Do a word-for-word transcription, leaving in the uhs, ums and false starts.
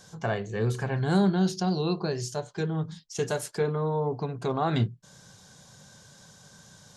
atrás. Aí os caras, não, não, você tá louco, você tá ficando, você tá ficando, como que é o nome?